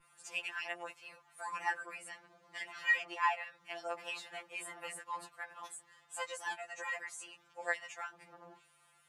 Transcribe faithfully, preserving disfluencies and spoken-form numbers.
Take an item with you, for whatever reason, then hide the item in a location that is invisible to criminals, such as under the driver's seat or in the trunk.